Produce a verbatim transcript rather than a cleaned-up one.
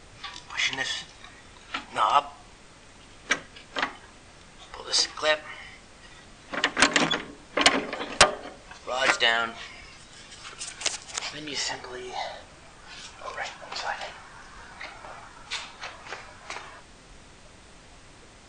Washing this knob. Pull this clip. Rods down. Then you simply, oh right, one side.